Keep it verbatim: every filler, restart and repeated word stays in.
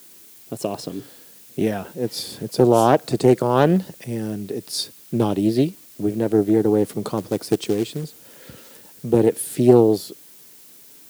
That's awesome. Yeah, it's it's a lot to take on, and it's not easy. We've never veered away from complex situations, but it feels